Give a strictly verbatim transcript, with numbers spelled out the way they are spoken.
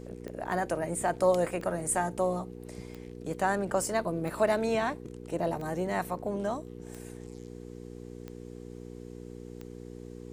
Ana te organiza todo, dejé que organizaba todo. Y estaba en mi cocina con mi mejor amiga, que era la madrina de Facundo.